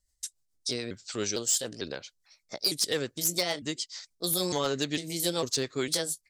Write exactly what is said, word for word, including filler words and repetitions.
gibi bir proje oluşturabilirler. İlk evet biz geldik, uzun vadede bir vizyon ortaya koyacağız.